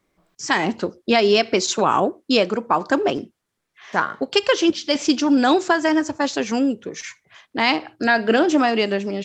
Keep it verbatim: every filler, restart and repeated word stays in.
Certo. E aí é pessoal e é grupal também. Tá. O que, que a gente decidiu não fazer nessa festa juntos? Né? Na grande maioria das minhas